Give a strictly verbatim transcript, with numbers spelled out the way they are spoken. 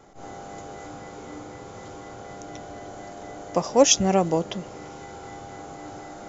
похож на работу